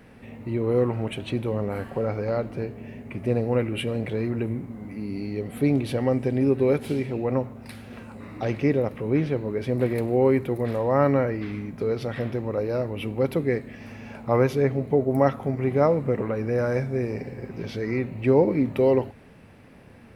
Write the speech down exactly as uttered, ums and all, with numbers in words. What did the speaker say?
Y yo veo a los muchachitos en las escuelas de arte que tienen una ilusión increíble y en fin, y se ha mantenido todo esto y dije, bueno, hay que ir a las provincias porque siempre que voy toco en La Habana y toda esa gente por allá, por supuesto que a veces es un poco más complicado, pero la idea es de, de seguir yo y todos los